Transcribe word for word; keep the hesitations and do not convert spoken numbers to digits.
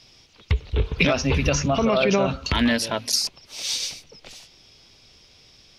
Ich weiß nicht, wie ich das gemacht habe. Hannes hat's.